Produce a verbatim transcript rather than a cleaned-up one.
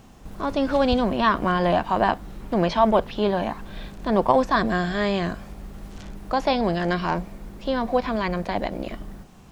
เอาจริงคือวันนี้หนูไม่อยากมาเลยอะเพราะแบบหนูไม่ชอบบทพี่เลยอะแต่หนูก็อุตส่าห์มาให้อะก็เซ็งเหมือนกันนะคะที่มาพูดทำลายน้ำใจแบบเนี้ย